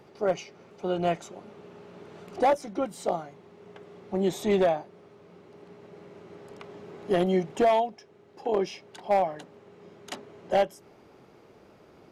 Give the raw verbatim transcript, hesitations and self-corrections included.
fresh for the next one. That's a good sign when you see that. And you don't push hard. That's